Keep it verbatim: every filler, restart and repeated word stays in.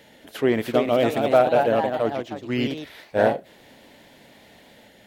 Three, and if you don't know anything about that, then I'd encourage you to read uh,